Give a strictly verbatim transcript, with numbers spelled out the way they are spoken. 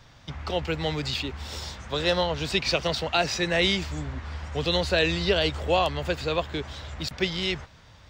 complètement modifié. Vraiment, je sais que certains sont assez naïfs ou ont tendance à lire, à y croire, mais en fait, il faut savoir qu'ils sont payés